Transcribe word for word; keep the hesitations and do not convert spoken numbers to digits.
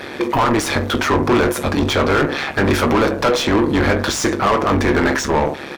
Armies had to throw bullets at each other, and if a bullet touched you, you had to sit out until the next wall.